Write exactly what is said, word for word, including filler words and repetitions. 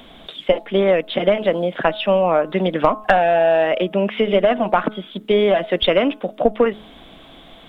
qui s'appelait Challenge Administration deux mille vingt. Euh, et donc ces élèves ont participé à ce challenge pour proposer